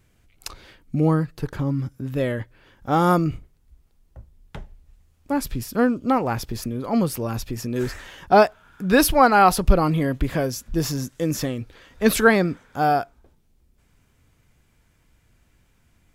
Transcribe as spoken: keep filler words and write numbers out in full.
More to come there. Um, last piece, or not last piece of news, almost the last piece of news. Uh, this one I also put on here because this is insane. Instagram, uh,